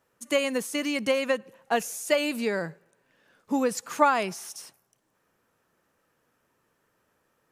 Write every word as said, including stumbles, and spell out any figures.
this day in the city of David a Savior who is Christ.